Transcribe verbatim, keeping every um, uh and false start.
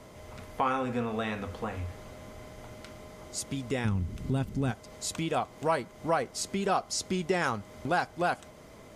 Finally gonna land the plane. Speed down. Left, left. Speed up. Right, right. Speed up. Speed down. Left, left.